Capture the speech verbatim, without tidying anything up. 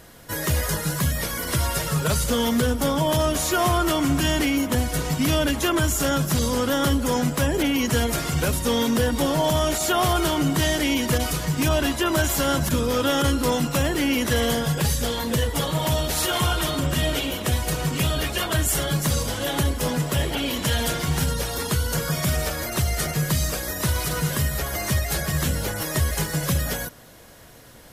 رفتم با شالم دریده یار جمع سر تو رنگم پریده رفتم با شالم دریده یار جمع سر تو رنگم پریده رفتم با شالم دریده یار جمع سر تو رنگم پریده